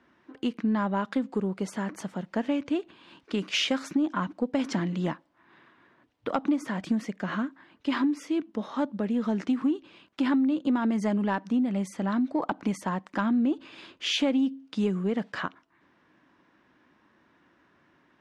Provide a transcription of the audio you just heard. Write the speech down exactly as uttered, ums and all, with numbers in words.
ایک ناواقف گروہ کے ساتھ سفر کر رہے تھے کہ ایک شخص نے آپ کو پہچان لیا تو اپنے ساتھیوں سے کہا کہ ہم سے بہت بڑی غلطی ہوئی کہ ہم نے امام زین العابدین علیہ السلام کو اپنے ساتھ کام میں شریک کیے ہوئے رکھا۔